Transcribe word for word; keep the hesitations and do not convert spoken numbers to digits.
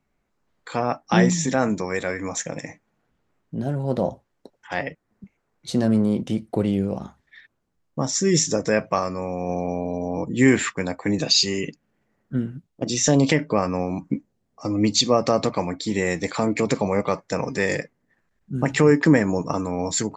か、アイスうん。ランドを選びますかね。なるほど。はい。ちなみに、りご理由は？まあ、スイスだとやっぱあのー裕福な国だし、うん。まあ実際に結構あの、あの道端とかも綺麗で環境とかも良かったので、まあ、教うん。育面もあの、すご